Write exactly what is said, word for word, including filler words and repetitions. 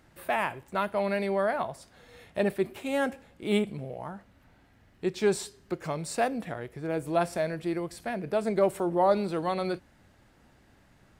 fat. It's not going anywhere else. And if it can't eat more, it just becomes sedentary because it has less energy to expend. It doesn't go for runs or run on the